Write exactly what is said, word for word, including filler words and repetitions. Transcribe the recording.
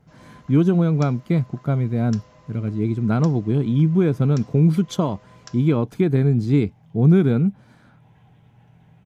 요정호 형과 함께 국감에 대한 여러 가지 얘기 좀 나눠보고요. 이 부에서는 공수처 이게 어떻게 되는지 오늘은